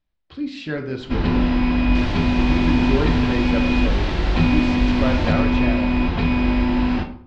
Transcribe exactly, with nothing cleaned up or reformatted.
Please share this with me. If you enjoyed today's episode, please subscribe to our channel.